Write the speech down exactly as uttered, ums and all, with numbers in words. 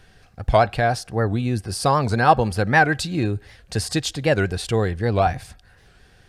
a podcast where we use the songs and albums that matter to you to stitch together the story of your life.